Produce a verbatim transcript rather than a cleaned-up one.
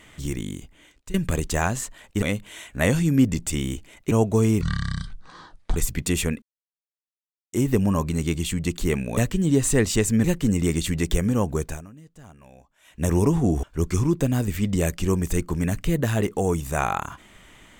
giri. Temperatures nayo humidity mĩrongo ĩrĩ. Precipitation ĩthĩ mũno nginyagia gĩcunjĩ kĩmwe yakinyiria Celsius mĩgakinyiria gĩcunjĩ kĩa mĩrongo ĩtano na ĩtano. Naruo rũhuho rũkĩhuruta na thibidi ya kilomita ikũmi na kenda harĩ o ithaa.